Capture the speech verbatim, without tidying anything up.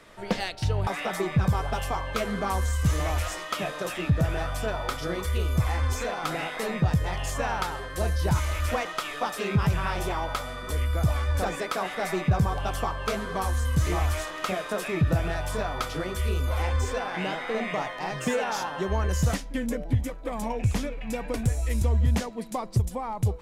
Reaction. Hasta beat the motherfucking boss. Lost. Kettle fever metal. Drinking Excel. Nothing but Excel. Would ya quit fucking my high out? Cause it got to be the motherfucking boss. Lost. Kettle fever metal. Drinking Excel. Nothing but Excel. Bitch, you wanna suck? Can empty up the whole clip. Never letting go, you know it's about survival.